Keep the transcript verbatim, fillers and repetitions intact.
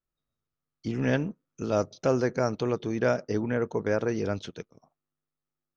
Irunen lau taldeka antolatu dira eguneroko beharrei erantzuteko.